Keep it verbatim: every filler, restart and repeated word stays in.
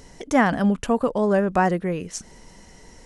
Sit down and we'll talk it all over by degrees.